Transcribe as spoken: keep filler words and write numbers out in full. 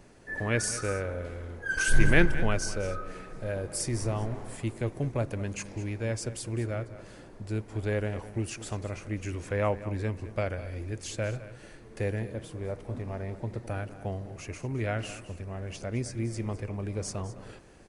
Com esse procedimento, com essa decisão, fica completamente excluída essa possibilidade de poderem reclusos que são transferidos do FEAL, por exemplo, para a Ilha Terceira, terem a possibilidade de continuarem a contatar com os seus familiares, continuarem a estar inseridos e manter uma ligação